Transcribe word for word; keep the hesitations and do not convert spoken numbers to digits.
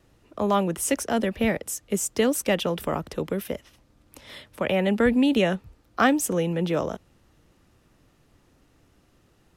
along with six other parents, is still scheduled for October fifth. For Annenberg Media, I'm Celine Mangiola.